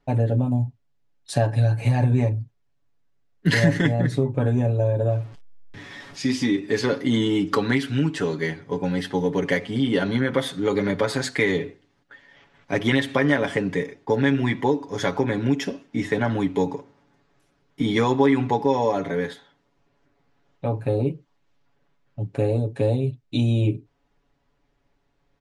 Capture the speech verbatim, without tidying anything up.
Vale, hermano. O sea, te va a quedar bien. Te va a quedar súper bien, la verdad. Sí, sí, eso. ¿Y coméis mucho o qué? ¿O coméis poco? Porque aquí a mí me pasa, lo que me pasa es que aquí en España la gente come muy poco, o sea, come mucho y cena muy poco. Y yo voy un poco al revés. Ok, ok, ok. Y